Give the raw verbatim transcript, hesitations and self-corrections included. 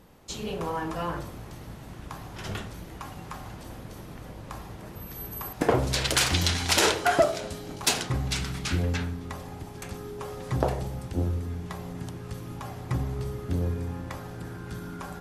cheating while I'm gone.